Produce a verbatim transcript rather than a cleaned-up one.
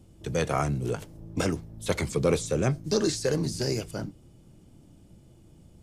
تبعد عنه ده. ماله؟ ساكن في دار السلام؟ دار السلام ازاي يا فندم؟